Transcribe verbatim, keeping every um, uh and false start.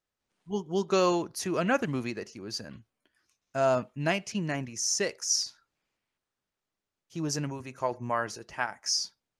We'll we'll go to another movie that he was in. Uh, nineteen ninety-six. He was in a movie called Mars Attacks.